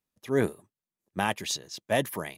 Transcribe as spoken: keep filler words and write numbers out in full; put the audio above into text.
through. Mattresses, bed frames,